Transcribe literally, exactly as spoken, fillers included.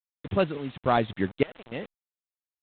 pleasantly surprised if you're getting it.